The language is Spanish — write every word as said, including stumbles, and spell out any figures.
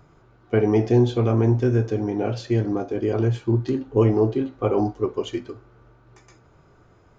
Permiten solamente determinar si el material es útil o inútil para un propósito.